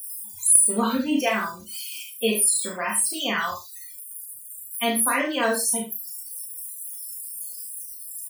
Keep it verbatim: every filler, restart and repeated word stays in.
slowed me down. It stressed me out. And finally I was just like,